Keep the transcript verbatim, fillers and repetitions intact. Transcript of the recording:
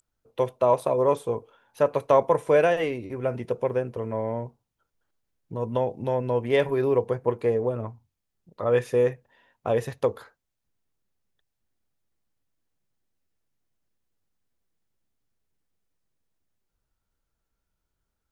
tostado sabroso. O sea, tostado por fuera y, y blandito por dentro, no, no, no, no, no viejo y duro, pues porque, bueno, a veces, a veces toca.